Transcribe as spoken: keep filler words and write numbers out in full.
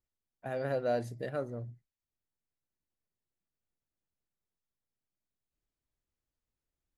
É verdade, você tem razão.